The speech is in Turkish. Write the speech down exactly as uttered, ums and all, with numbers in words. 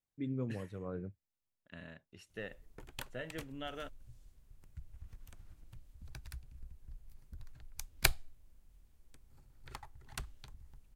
Bilmiyorum mu acaba dedim. Ee, işte sence bunlardan